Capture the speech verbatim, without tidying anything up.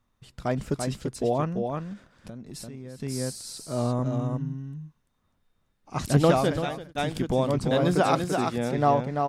dreiundvierzig, dreiundvierzig geboren. geboren. Dann ist dann sie jetzt, ist jetzt ähm, achtzig Jahre neunzehnhundertdreiundvierzig geboren. Dann ist sie achtzig, ja. Genau, genau.